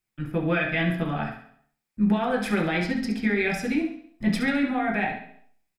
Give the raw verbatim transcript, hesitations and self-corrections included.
for work and for life. While it's related to curiosity, it's really more about